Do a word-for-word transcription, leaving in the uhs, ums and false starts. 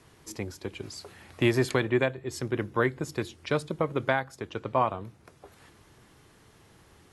basting stitches. The easiest way to do that is simply to break the stitch just above the back stitch at the bottom,